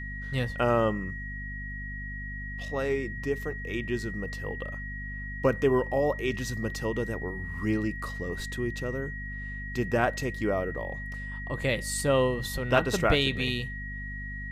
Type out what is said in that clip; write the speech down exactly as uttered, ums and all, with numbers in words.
Yes. Um, play different ages of Matilda, but they were all ages of Matilda that were really close to each other. Did that take you out at all? Okay, so so not the baby, me.